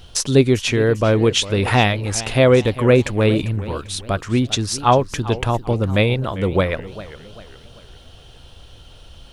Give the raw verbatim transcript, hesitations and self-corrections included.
ligature by which they hang is carried a great way inwards, but reaches out to the top of the mane of the whale.